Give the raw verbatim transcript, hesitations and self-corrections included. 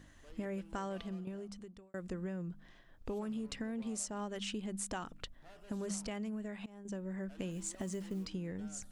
Mary followed him nearly to the door of the room, but when he turned he saw that she had stopped, and was standing with her hands over her face as if in tears.